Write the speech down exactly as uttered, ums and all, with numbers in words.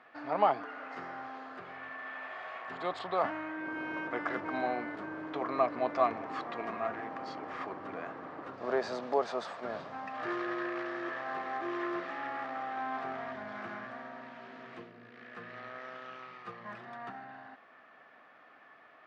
Нормально. Ждет суда. Bă, cred că m-au turnat motanul, fătul n-are ripă să-l fut, ble. Vrei să zbori sau să fumezi?